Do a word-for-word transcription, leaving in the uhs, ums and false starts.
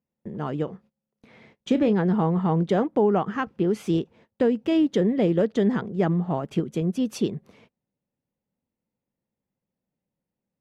內容。儲備銀行行長布洛克表示，對基準利率進行任何調整之前，